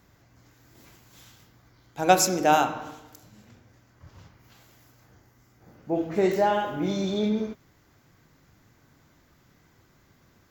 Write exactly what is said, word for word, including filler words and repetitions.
반갑습니다. 목회자 위임